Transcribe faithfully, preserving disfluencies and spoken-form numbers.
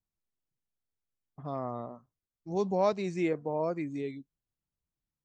हाँ वो बहुत इजी है, बहुत इजी है।